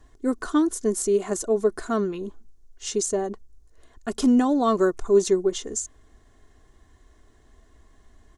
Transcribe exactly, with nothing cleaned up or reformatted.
"Your constancy has overcome me," she said. "I can no longer oppose your wishes."